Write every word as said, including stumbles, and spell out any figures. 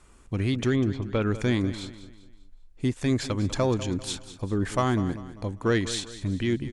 When he dreams of better things, he thinks of intelligence, of refinement, of grace and beauty.